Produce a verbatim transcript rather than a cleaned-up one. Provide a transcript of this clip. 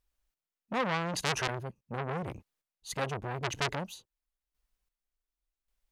No lines, no traffic, no waiting. Scheduled baggage pickups?